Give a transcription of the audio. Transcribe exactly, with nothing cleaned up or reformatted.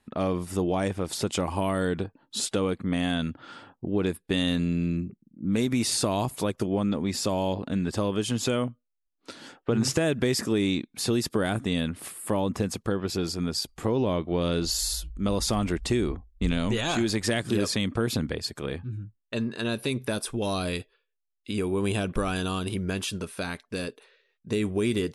of the wife of such a hard, stoic man would have been maybe soft, like the one that we saw in the television show. But mm-hmm. instead, basically, Selyse Baratheon, for all intents and purposes in this prologue, was Melisandre too. You know, yeah. she was exactly yep. the same person, basically. Mm-hmm. And and I think that's why, you know, when we had Brian on, he mentioned the fact that they waited